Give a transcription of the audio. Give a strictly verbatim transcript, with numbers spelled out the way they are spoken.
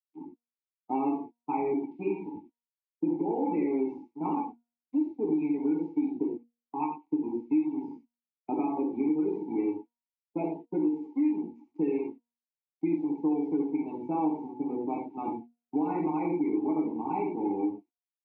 of higher education. The goal there is not just for the university to talk to the students about what the university is, but for the students to do some soul searching themselves and to reflect on, why am I here? What are my goals?